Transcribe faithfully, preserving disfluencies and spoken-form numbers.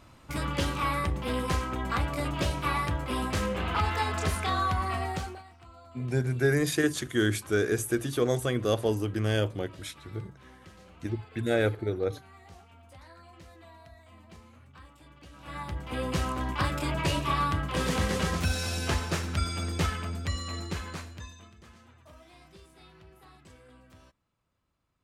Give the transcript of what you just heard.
Dedi, dediğin şey çıkıyor işte. Estetik olan sanki daha fazla bina yapmakmış gibi. Gidip bina yapıyorlar.